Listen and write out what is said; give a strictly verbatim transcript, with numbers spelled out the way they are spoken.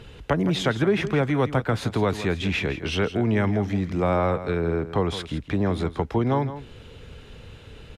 Panie ministrze, gdyby się pojawiła taka sytuacja dzisiaj, że Unia mówi dla y, Polski, pieniądze popłyną,